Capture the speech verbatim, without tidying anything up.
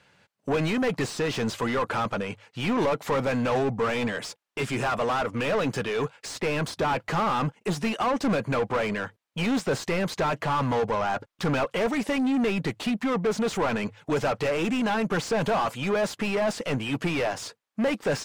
When you make decisions for your company, you look for the no-brainers. If you have a lot of mailing to do, Stamps dot com is the ultimate no-brainer. Use the Stamps dot com mobile app to mail everything you need to keep your business running with up to eighty-nine percent off U S P S and U P S. Make the